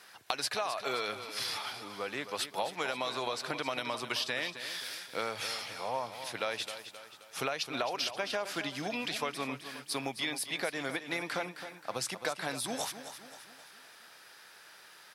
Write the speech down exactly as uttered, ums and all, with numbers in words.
Alles klar, Alles klar. Äh, überlegt, was brauchen wir denn mal so, was könnte man denn mal so bestellen? Äh, ja, vielleicht, vielleicht einen Lautsprecher für die Jugend. Ich wollte so einen, so einen mobilen Speaker, den wir mitnehmen können, aber es gibt gar keinen Such...